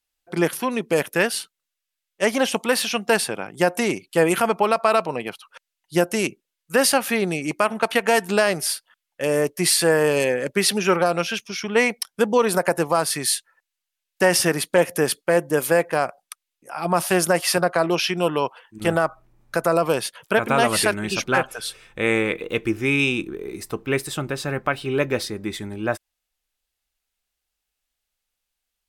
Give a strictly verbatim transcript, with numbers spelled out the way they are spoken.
επιλεχθούν οι παίχτες έγινε στο PlayStation τέσσερα. Γιατί? Και είχαμε πολλά παράπονα γι' αυτό. Γιατί δεν σε αφήνει, υπάρχουν κάποια guidelines ε, της ε, επίσημης οργάνωσης που σου λέει δεν μπορείς να κατεβάσεις τέσσερις παίχτες, πέντε, δέκα, άμα θες να έχεις ένα καλό σύνολο ναι. και να καταλαβες. Πρέπει Κατάλαβα να έχεις αρκετούς παίχτες. Ε, επειδή στο PlayStation τέσσερα υπάρχει Legacy Edition, η Last